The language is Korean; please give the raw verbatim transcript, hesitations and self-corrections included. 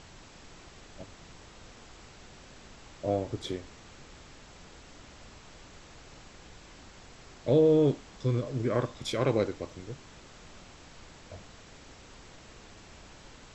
어, 그치. 어, 그거는 우리 알아, 같이 알아봐야 될 것 같은데?